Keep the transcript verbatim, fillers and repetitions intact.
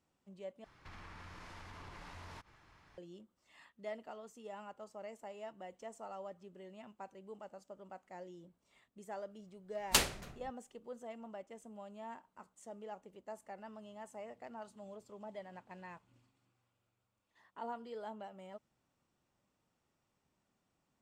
Jihadnya kali. Dan kalau siang atau sore saya baca sholawat Jibrilnya empat ribu empat ratus empat puluh empat kali. Bisa lebih juga. Ya meskipun saya membaca semuanya sambil aktivitas karena mengingat saya kan harus mengurus rumah dan anak-anak. Alhamdulillah Mbak Mel.